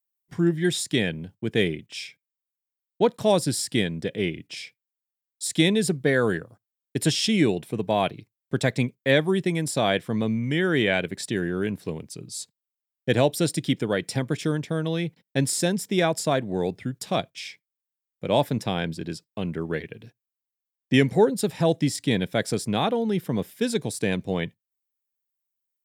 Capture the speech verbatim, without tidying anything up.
Improve your skin with age. What causes skin to age? Skin is a barrier. It's a shield for the body, protecting everything inside from a myriad of exterior influences. It helps us to keep the right temperature internally and sense the outside world through touch. But oftentimes it is underrated. The importance of healthy skin affects us not only from a physical standpoint,